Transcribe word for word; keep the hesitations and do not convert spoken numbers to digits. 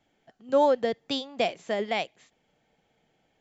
no the thing that selects